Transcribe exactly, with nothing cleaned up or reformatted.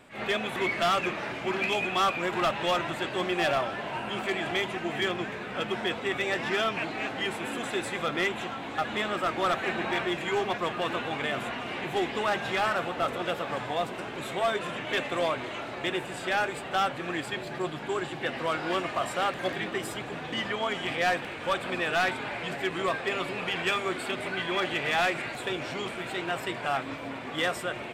Temos lutado por um novo marco regulatório do setor mineral. Infelizmente, o governo do P T vem adiando isso sucessivamente. Apenas agora há pouco tempo enviou uma proposta ao Congresso e voltou a adiar a votação dessa proposta. Os royalties de petróleo beneficiaram estados e municípios produtores de petróleo no ano passado com trinta e cinco bilhões de reais. Royalties minerais distribuiu apenas um bilhão e oitocentos milhões de reais. Isso é injusto, isso é inaceitável. E essa